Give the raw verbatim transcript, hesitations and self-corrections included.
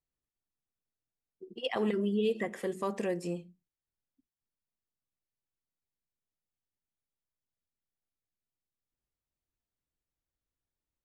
ايه اولوياتك في الفترة دي؟